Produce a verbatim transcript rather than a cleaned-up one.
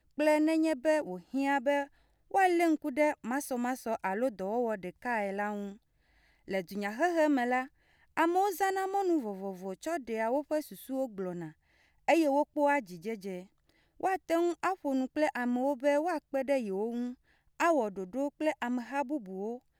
kple nenye be wòhiã be woalé ŋku ɖe masɔmasɔ alo dɔwɔwɔ ɖekae la ŋu. Le dunyahehe me la, amewo zãna mɔnu vovovo tsɔ ɖea woƒe susuwo gblɔna eye wokpɔa dzidzedze. Woate ŋu aƒo nu kple amewo be woakpe ɖe yewo ŋu, awɔ ɖoɖo kple ameha bubuwo